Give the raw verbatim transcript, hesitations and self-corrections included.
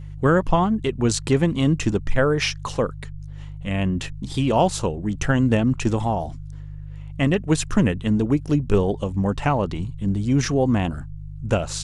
whereupon it was given in to the parish clerk, and he also returned them to the hall. And it was printed in the weekly bill of mortality in the usual manner, thus: